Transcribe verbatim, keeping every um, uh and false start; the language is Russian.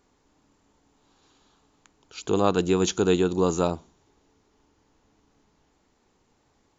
что надо девочка дойдет глаза